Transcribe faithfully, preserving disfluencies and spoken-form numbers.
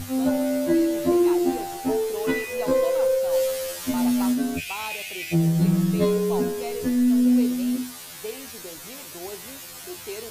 Qualquer edição do Enem desde dois mil e doze e ter